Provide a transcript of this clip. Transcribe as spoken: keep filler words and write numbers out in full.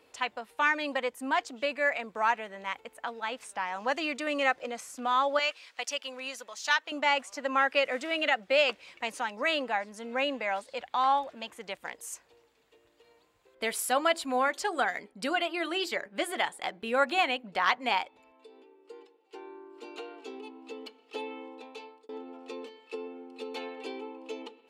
type of farming, but it's much bigger and broader than that. It's a lifestyle. And whether you're doing it up in a small way by taking reusable shopping bags to the market or doing it up big by installing rain gardens and rain barrels, it all makes a difference. There's so much more to learn. Do it at your leisure. Visit us at be organic dot net.